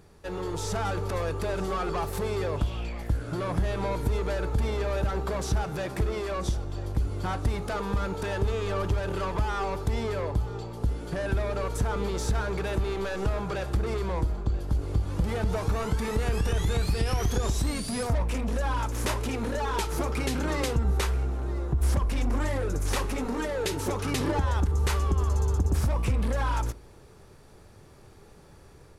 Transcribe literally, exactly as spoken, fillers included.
En un salto eterno al vacío, nos hemos divertido, eran cosas de críos. A ti te han mantenido, yo he robado, tío. El oro está en mi sangre, ni me nombres primo. Viendo continentes desde otro sitio. Fucking rap, fucking rap, fucking real. Fucking real, fucking real, fucking rap. Fucking rap.